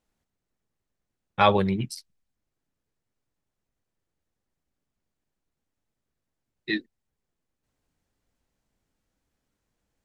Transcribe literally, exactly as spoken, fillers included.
Ah, buenísimo.